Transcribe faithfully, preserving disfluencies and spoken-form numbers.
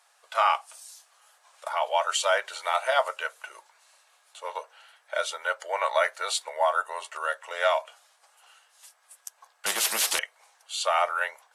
the top. The hot water side does not have a dip tube. So it has a nipple in it like this, and the water goes directly out. Biggest mistake, soldering